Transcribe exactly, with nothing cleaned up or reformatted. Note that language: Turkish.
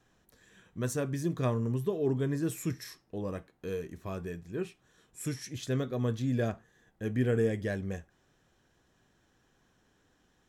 Mesela bizim kanunumuzda organize suç olarak e, ifade edilir. Suç işlemek amacıyla e, bir araya gelme